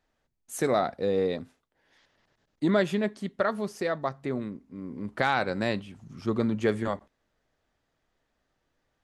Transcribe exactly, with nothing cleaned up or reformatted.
sei lá, é, imagina que pra você abater um, um, um cara, né, de- jogando de avião